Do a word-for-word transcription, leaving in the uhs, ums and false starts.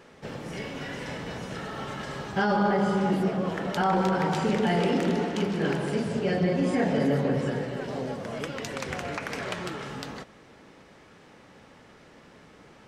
Ал-Асир Али, пятнадцать и одна десятая находится.